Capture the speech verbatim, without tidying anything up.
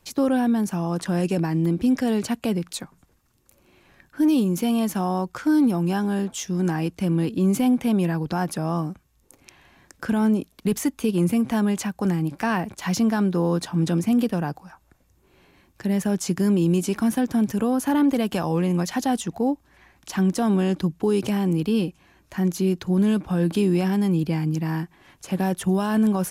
시도를 하면서 저에게 맞는 핑크를 찾게 됐죠. 흔히 인생에서 큰 영향을 준 아이템을 인생템이라고도 하죠. 그런 립스틱 인생템을 찾고 나니까 자신감도 점점 생기더라고요. 그래서 지금 이미지 컨설턴트로 사람들에게 어울리는 걸 찾아주고 장점을 돋보이게 하는 일이 단지 돈을 벌기 위해 하는 일이 아니라 제가 좋아하는 것을